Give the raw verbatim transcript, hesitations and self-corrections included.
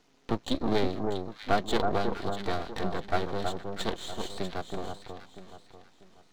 Bukit Way, Budget One Hostel and the Bible Church Singapore.